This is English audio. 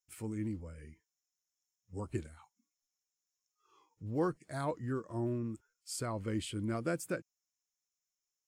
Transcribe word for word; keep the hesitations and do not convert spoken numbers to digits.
fully anyway, work it out. Work out your own salvation. Now, that's that